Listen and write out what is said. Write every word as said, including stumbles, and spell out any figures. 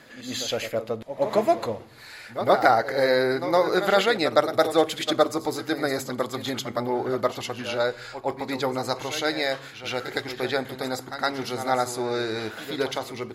mistrza świata oko w oko. No, no tak, no, wrażenie bar- bardzo oczywiście bardzo pozytywne. Jestem bardzo wdzięczny panu Bartoszowi, że odpowiedział na zaproszenie, że tak jak już powiedziałem tutaj na spotkaniu, że znalazł chwilę czasu, żeby